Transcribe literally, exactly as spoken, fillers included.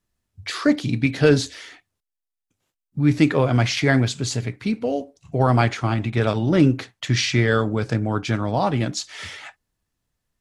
tricky because we think, oh, am I sharing with specific people, or am I trying to get a link to share with a more general audience?